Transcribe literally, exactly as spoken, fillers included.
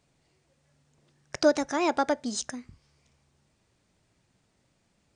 кто такая папа писька